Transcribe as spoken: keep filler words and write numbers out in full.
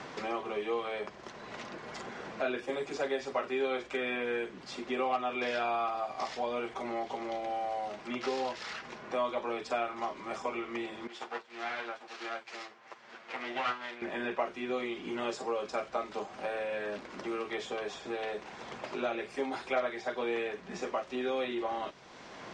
Primero, creo yo, eh, las lecciones que saqué de ese partido es que si quiero ganarle a, a jugadores como, como Nico, tengo que aprovechar más, mejor mis, mis oportunidades, las oportunidades que, que me llegan en, en el partido y, y no desaprovechar tanto. Eh, yo creo que eso es eh, la lección más clara que saco de, de ese partido y vamos.